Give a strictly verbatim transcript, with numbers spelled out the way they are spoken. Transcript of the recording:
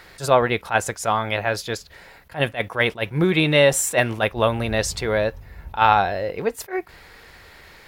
It's already a classic song. It has just kind of that great like moodiness and like loneliness to it. Uh, it's very